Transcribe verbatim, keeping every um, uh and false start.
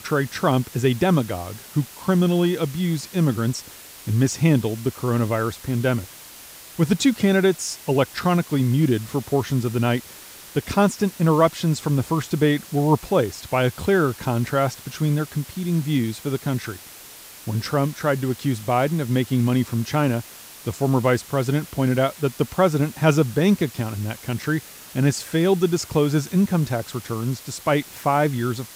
portray Trump as a demagogue who criminally abused immigrants and mishandled the coronavirus pandemic. With the two candidates electronically muted for portions of the night, the constant interruptions from the first debate were replaced by a clearer contrast between their competing views for the country. When Trump tried to accuse Biden of making money from China, the former vice president pointed out that the president has a bank account in that country and has failed to disclose his income tax returns despite five years of